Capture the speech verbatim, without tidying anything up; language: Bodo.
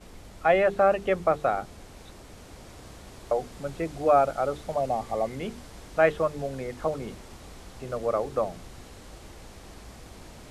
I S R केम्पासआ मोनसे गुवार आरो समायना हालामनि रायसन मुंनि थावनि श्रीनगराव दं।